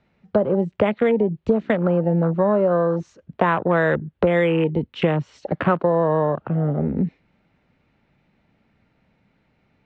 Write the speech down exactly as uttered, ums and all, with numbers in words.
but it was decorated differently than the royals that were buried just a couple, um,